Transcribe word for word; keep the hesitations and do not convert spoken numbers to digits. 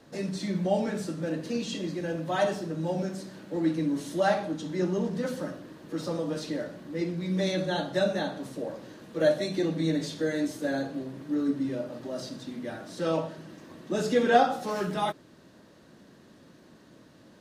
into moments of meditation. He's going to invite us into moments where we can reflect, which will be a little different for some of us here. Maybe we may have not done that before, but I think it'll be an experience that will really be a, a blessing to you guys. So let's give it up for Doctor